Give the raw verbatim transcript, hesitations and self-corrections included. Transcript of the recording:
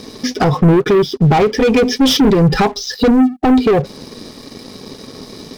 ist auch möglich, Beiträge zwischen den Tabs hin und her